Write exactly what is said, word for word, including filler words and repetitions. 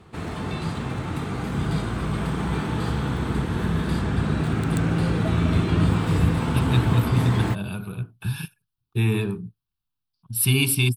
Eh, sí, sí,